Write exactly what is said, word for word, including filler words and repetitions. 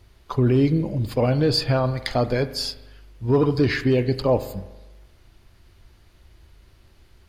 Kollegen und Freundesherrn Gradetz wurde schwer getroffen.